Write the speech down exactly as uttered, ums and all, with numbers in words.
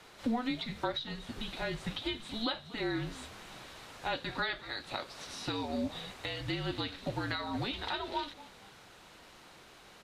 or new toothbrushes because the kids left theirs at their grandparents' house. So, and they live like over an hour away. I don't want